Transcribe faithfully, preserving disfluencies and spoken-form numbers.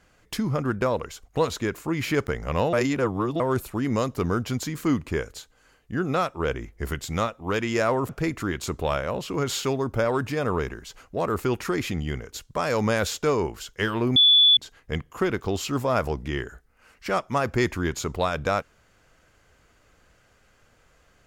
two hundred dollars, plus get free shipping on all eight hour three-month emergency food kits. You're not ready if it's not ready. Our Patriot Supply also has solar power generators, water filtration units, biomass stoves, heirloom and critical survival gear. Shop my patriot supply dot com.